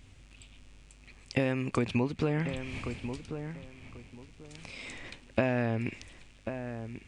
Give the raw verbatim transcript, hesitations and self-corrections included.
Um, going to multiplayer. Um, going to multiplayer. Um, going to multiplayer. Um, um.